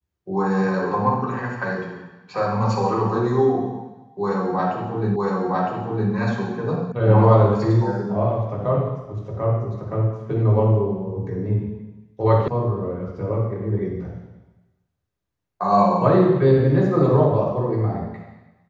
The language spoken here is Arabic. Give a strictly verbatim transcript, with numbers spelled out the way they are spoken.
و- ودمروا كل حاجه في حياته بسبب ان هم صوروا له فيديو و- وبعتوه لكل و- وبعتوه لكل الناس وكده، اللي هم هو فعلا لسه الفيل. صورين. اه افتكرت افتكرت افتكرت فيلم برضو جميل. هو اختار اختيارات جميلة جدا. اه. طيب بالنسبة للرعب اخباره ايه معاك؟